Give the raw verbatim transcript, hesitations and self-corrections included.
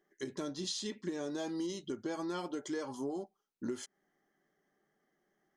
est un disciple et un ami de Bernard de Clairvaux, le